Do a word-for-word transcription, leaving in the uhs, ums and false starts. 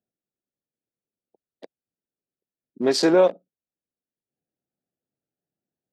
Mesela